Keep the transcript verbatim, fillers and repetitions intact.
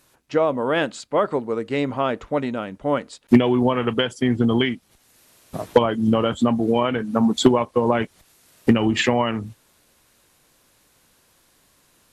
Ja Morant sparkled with a game-high twenty-nine points. You know, we're one of the best teams in the league. I feel like, you know, that's number one. And number two, I feel like, you know, we're showing